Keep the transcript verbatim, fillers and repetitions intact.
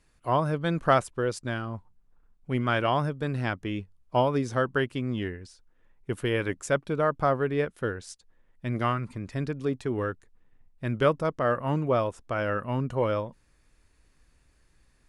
all have been prosperous now. We might all have been happy all these heartbreaking years if we had accepted our poverty at first and gone contentedly to work and built up our own wealth by our own toil.